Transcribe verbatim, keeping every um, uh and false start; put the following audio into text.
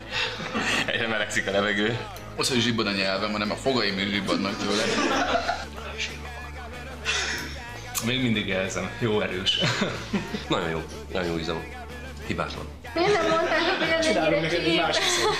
Egyre melegszik a levegő. Az, hogy zsibbad a nyelvem, hanem a fogaim is zsibbadnak tőle. Még mindig jelzem. Jó erős. Nagyon jó. Nagyon jó ízom. Hibátlan. Miért nem mondtátok, hogy ez ennyire csíp?